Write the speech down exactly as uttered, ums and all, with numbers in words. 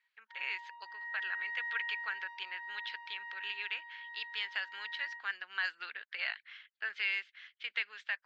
Siempre es ocupar la mente porque cuando tienes mucho tiempo libre y piensas mucho es cuando más duro te da. Entonces, si te gusta